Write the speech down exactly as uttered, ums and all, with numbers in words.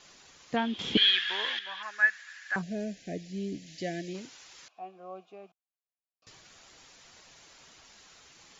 Tansibo, Mohammad Taha Haji Janil, and Roger